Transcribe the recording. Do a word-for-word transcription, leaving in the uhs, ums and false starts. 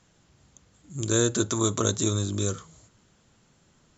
да это твой противный сбер